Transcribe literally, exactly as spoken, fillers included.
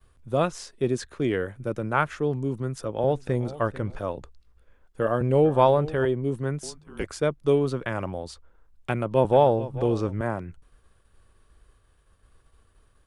Thus, it is clear that the natural movements of all things are compelled. There are no voluntary movements except those of animals, and above all, those of man.